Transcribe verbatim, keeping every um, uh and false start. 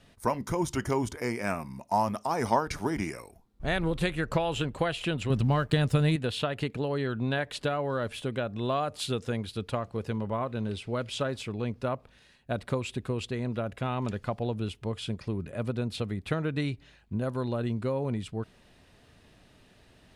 From Coast to Coast A M on iHeartRadio. And we'll take your calls and questions with Mark Anthony, the psychic lawyer, next hour. I've still got lots of things to talk with him about, and his websites are linked up at coast to coast a m dot com, and a couple of his books include Evidence of Eternity, Never Letting Go, and he's working